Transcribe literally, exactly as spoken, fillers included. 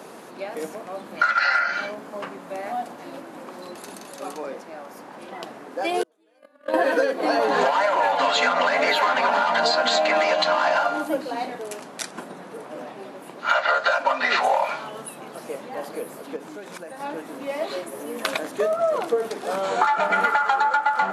Yes? Okay. I will call you back and we'll do details. Thank you. Why are all those young ladies running around in such skimpy attire? I've heard that one before. Okay, that's good. That's good. That's good. That's good. Perfect. Uh,